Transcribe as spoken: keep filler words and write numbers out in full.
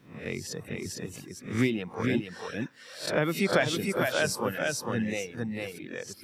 It's, it's, it's, it's really important. Really important. So I have a few questions. I have a few questions. The first one, the name. The name.